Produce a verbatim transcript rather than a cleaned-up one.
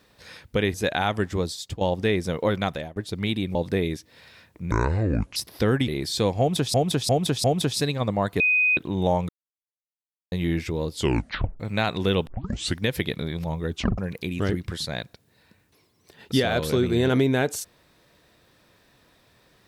But his average was twelve days, or not the average, the median twelve days. Now it's thirty days. So homes are homes are homes are homes are sitting on the market longer than usual. So not a little, significantly longer. It's one hundred eighty-three percent. Yeah, so, absolutely. I mean, and I mean that's